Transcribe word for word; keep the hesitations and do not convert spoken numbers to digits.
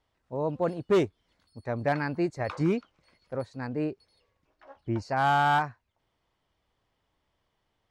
Oh, empon I B. Mudah-mudahan nanti jadi, terus nanti bisa